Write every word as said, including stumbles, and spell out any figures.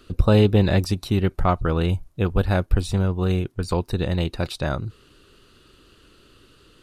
the play been executed properly, it would have presumably resulted in a touchdown.